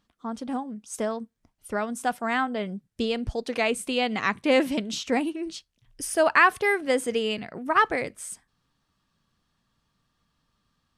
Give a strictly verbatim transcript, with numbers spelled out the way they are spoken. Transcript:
haunted home, still throwing stuff around and being poltergeisty and active and strange. So after visiting Robert's